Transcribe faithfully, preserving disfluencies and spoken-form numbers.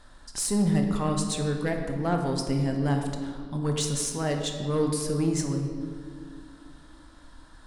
soon had cause to regret the levels they had left on which the sledge rolled so easily.